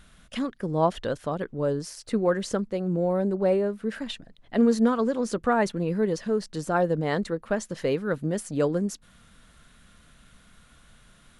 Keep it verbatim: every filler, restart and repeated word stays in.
Count Galofta thought it was to order something more in the way of refreshment, and was not a little surprised when he heard his host desire the man to request the favor of Miss Yoland's